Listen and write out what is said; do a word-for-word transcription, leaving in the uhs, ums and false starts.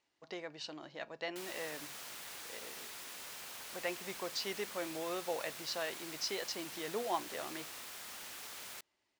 dækker vi sådan noget her? Hvordan, øh, øh, hvordan kan vi gå til det på en måde, hvor at vi så inviterer til en dialog om det, om ikke